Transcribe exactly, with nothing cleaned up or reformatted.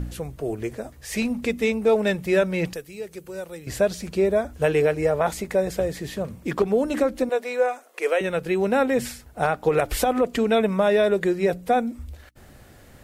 son públicas, sin que tenga una entidad administrativa que pueda revisar siquiera la legalidad básica de esa decisión. Y como única alternativa, que vayan a tribunales, a colapsar los tribunales más allá de lo que hoy día están,